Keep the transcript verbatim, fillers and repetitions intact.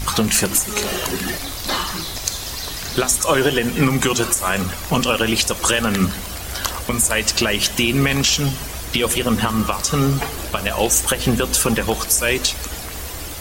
achtundvierzig. Lasst eure Lenden umgürtet sein und eure Lichter brennen und seid gleich den Menschen, die auf ihren Herrn warten, wann er aufbrechen wird von der Hochzeit